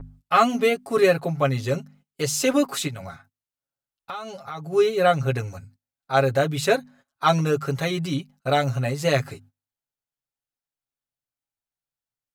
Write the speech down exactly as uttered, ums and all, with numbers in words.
आं बे कुरियार कम्पानिजों एसेबो खुसि नङा। आं आगुयै रां होदोंमोन, आरो दा बिसोर आंनो खोन्थायो दि रां होनाय जायाखै!